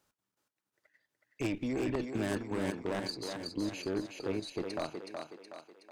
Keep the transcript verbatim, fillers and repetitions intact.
A bearded man wearing glasses and a blue shirt plays guitar.